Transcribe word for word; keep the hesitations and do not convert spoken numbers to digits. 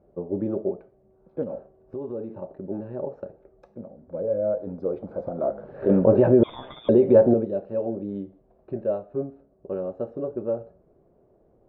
Rubinrot. Genau. So soll die Farbgebung nachher auch sein. Genau, weil er ja in solchen Fässern lag. Und wir haben überlegt, wir hatten nämlich Erklärungen wie Kinter fünf oder was hast du noch gesagt?